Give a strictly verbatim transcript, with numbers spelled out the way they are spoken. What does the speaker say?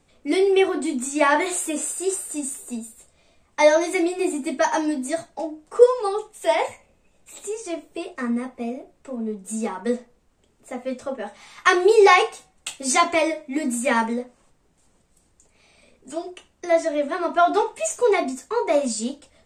Le numéro du diable, c'est six six six. Alors les amis, n'hésitez pas à me dire en commentaire si j'ai fait un appel pour le diable. Ça fait trop peur. À mille likes, j'appelle le diable. Donc là, j'aurais vraiment peur. Donc, puisqu'on habite en Belgique,